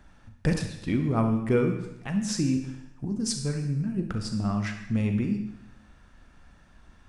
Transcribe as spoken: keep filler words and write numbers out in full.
Better to do, I will go and see who this very merry personage may be.